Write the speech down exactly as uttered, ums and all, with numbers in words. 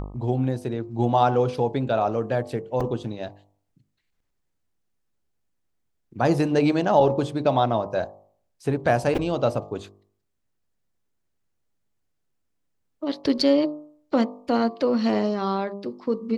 घूमने सिर्फ घुमा लो, शॉपिंग करा लो, डेट्स इट, और कुछ नहीं है भाई। जिंदगी में ना और कुछ भी कमाना होता है, सिर्फ पैसा ही नहीं होता सब कुछ। और तुझे पता तो है यार, तू खुद भी